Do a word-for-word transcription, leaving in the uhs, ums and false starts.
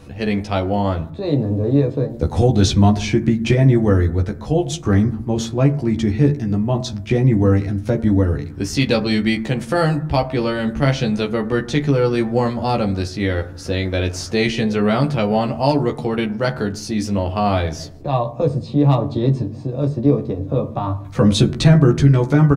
hitting Taiwan. 最冷的月份 The coldest month should be January, with a cold stream most likely to hit in the months of January and February. The C W B confirmed popular impressions of a particularly warm autumn this year, saying that its stations around Taiwan all recorded record seasonal highs. 到二十七号截止是二十六点二八 From September to November